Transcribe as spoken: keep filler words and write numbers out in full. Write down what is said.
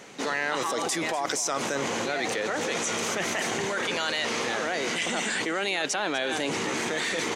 going around with like Tupac or something. That'd be good. Perfect. Working on it. Yeah. All right. Well, you're running out of time, I would think.